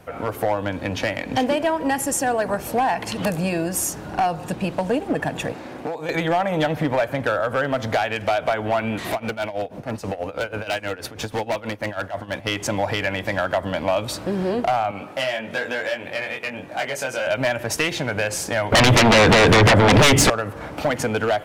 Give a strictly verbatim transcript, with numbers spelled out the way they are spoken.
reform and, and change. And they don't necessarily reflect the views of the people leading the country. Well, the, the Iranian young people, I think, are, are very much guided by, by one fundamental principle that, that I noticed, which is we'll love anything our government hates and we'll hate anything our government loves. Mm-hmm. um, and, they're, they're, and, and, and I guess as a manifestation of this, you know, anything their, their, their government hates sort of points in the direction